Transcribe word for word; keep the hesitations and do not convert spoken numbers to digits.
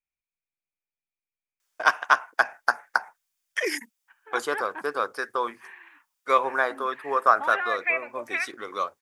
Thôi chết rồi, chết rồi, chết tôi. Cơ hôm nay tôi thua toàn thật Thôi rồi, rồi, tôi em không không thể chịu được rồi.